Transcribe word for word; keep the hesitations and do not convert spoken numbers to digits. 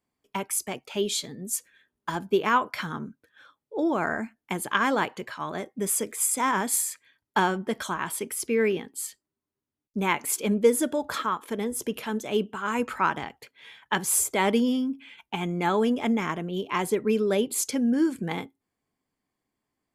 expectations of the outcome, or, as I like to call it, the success of the class experience. Next, invisible confidence becomes a byproduct of studying and knowing anatomy as it relates to movement